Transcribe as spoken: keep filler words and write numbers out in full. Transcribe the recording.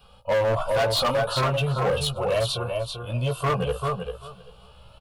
Oh, that some encouraging voice would answer in the affirmative.